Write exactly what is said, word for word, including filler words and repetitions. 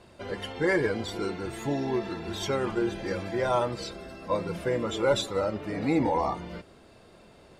experience the, the food, the service, the ambiance of the famous restaurant in Imola.